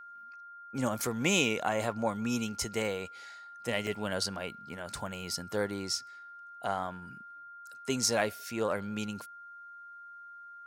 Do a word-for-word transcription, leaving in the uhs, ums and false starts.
you know, and for me, I have more meaning today than I did when I was in my, you know, twenties and thirties. Um, things that I feel are meaningful